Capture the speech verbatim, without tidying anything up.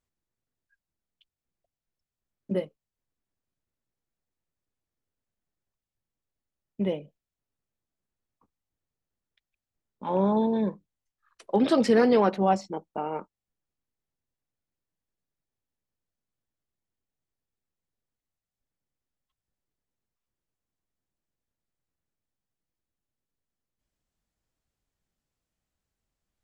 네, 네. 아, 엄청 재난 영화 좋아하시나 보다.